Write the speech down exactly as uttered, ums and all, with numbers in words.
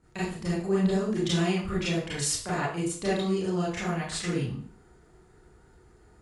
At the deck window, the giant projector spat its deadly electronic stream.